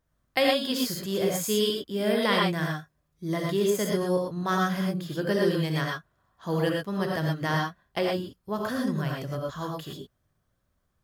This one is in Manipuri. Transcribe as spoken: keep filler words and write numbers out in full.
ꯑꯩꯒꯤ ꯁꯨꯇꯤ ꯑꯁꯤ ꯑꯦꯌꯔꯂꯥꯏꯟꯅ ꯂꯒꯦꯖ ꯑꯗꯨ ꯃꯥꯡꯍꯟꯈꯤꯕꯒ ꯂꯣꯏꯅꯅ ꯍꯧꯔꯛꯄ ꯃꯇꯝꯗ ꯑꯩ ꯋꯥꯈꯜ ꯅꯨꯡꯉꯥꯏꯇꯕ ꯐꯥꯎꯈꯤ ꯫